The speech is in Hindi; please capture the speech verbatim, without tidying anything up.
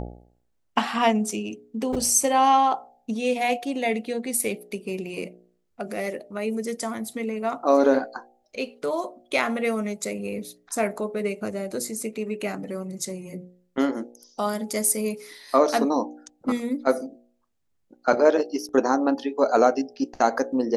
हाँ जी। दूसरा ये है कि लड़कियों की सेफ्टी के लिए, अगर वही मुझे चांस मिलेगा, और एक तो कैमरे होने चाहिए, सड़कों पे देखा जाए तो सीसीटीवी कैमरे होने चाहिए। हम्म और जैसे और अब। सुनो, हम्म। अग, अगर इस प्रधानमंत्री को अलादीन की ताकत मिल